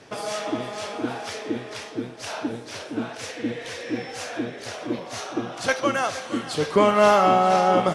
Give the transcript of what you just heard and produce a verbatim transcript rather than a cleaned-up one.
چه کنم چه کنم